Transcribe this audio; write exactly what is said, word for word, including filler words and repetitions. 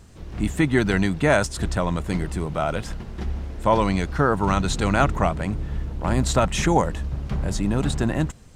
He figured their new guests could tell him a thing or two about it. Following a curve around a stone outcropping, Ryan stopped short as he noticed an entrance.